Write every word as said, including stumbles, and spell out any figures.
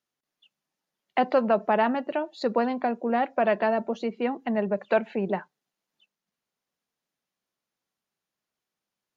Estos dos parámetros se pueden calcular para cada posición en el vector fila.